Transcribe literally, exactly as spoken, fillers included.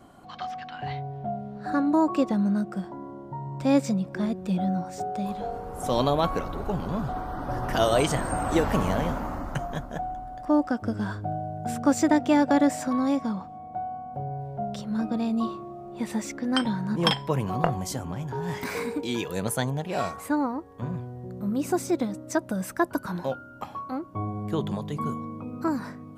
片付けたい。繁忙期でもなく定時に帰っているのを知っている。その枕どこの？可愛いじゃん。よく似合うよ。口角が少しだけ上がるその笑顔、気まぐれに優しくなるあなた。やっぱり菜のお飯はうまいな。いいお嫁さんになるよ。そう？うん。お味噌汁ちょっと薄かったかも。ん？今日泊まっていくよ。うん。